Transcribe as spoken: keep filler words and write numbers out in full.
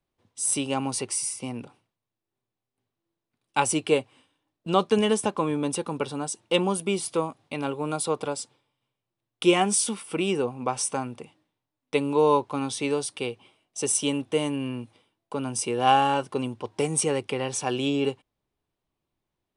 sigamos existiendo. Así que no tener esta convivencia con personas, hemos visto en algunas otras que han sufrido bastante. Tengo conocidos que se sienten con ansiedad, con impotencia de querer salir.